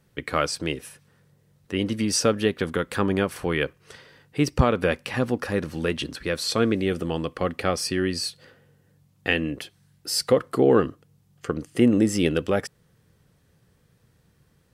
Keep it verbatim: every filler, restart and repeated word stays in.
Micaiah Smith. The interview subject I've got coming up for you. He's part of our cavalcade of legends. We have so many of them on the podcast series. And Scott Gorham from Thin Lizzy and the Black...